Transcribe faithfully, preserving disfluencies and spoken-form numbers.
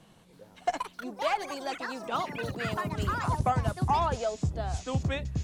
You better be lucky you don't move in with me. I'll burn up all your stuff. Stupid.